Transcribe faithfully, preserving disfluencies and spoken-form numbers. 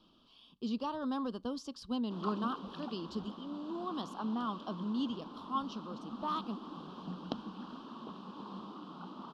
is you got to remember that those six women were not privy to the enormous amount of media controversy back and